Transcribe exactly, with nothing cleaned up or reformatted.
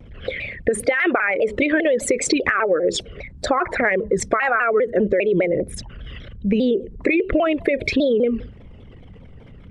The standby is three hundred sixty hours. Talk time is five hours and thirty minutes. The three point one five